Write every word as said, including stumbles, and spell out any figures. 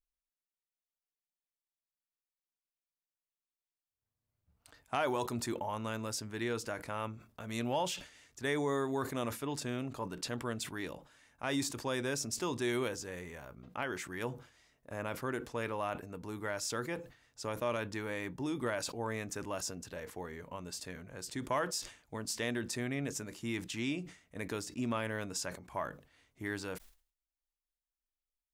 Hi, welcome to online lesson videos dot com. I'm Ian Walsh. Today we're working on a fiddle tune called the Temperance Reel. I used to play this and still do as a um, Irish reel, and I've heard it played a lot in the bluegrass circuit, so I thought I'd do a bluegrass-oriented lesson today for you on this tune. It has two parts. We're in standard tuning. It's in the key of G, and it goes to E minor in the second part. Here's a